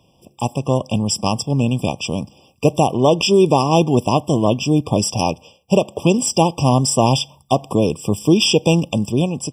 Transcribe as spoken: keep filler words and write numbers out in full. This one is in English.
ethical, and responsible manufacturing. Get that luxury vibe without the luxury price tag. Hit up quince.com slash upgrade for free shipping and three hundred sixty